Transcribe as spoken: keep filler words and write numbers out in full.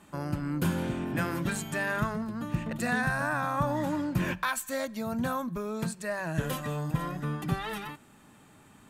Numbers down, down. I said your numbers down.